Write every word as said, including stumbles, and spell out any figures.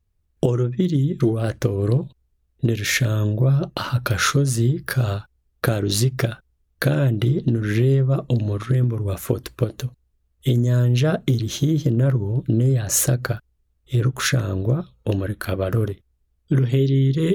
Orubiri rwa tooro nirushangwa aha kashozi ka Karuzika kandi nirureeba omu rurembo rwa Fort Portal. Enyanja eri haihi narwo n'eya Saka erikushangwa omuri Kabarore. Ruheriire